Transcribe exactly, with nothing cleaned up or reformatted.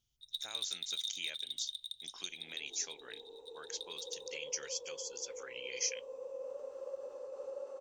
Thousands of Kievans, including many children, were exposed to dangerous doses of radiation.